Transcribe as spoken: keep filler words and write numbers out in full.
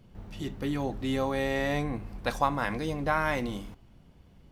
ผิดประโยคเดียวเองแต่ความหมายมันก็ยังได้นี่